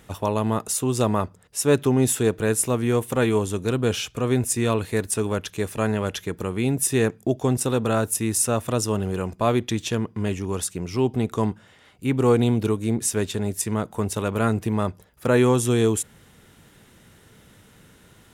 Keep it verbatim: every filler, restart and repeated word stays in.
hvalama suzama. Svetu misu je predslavio fra Jozo Grbeš, provincijal Hercegovačke Franjevačke provincije, u koncelebraciji sa fra Zvonimirom Pavičićem, međugorskim župnikom i brojnim drugim svećenicima koncelebrantima. Fra Jozo je u